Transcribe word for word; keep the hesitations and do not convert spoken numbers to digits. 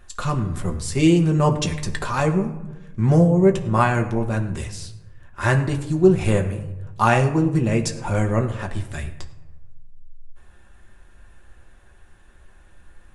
come from seeing an object at Cairo more admirable than this, and if you will hear me, I will relate her unhappy fate.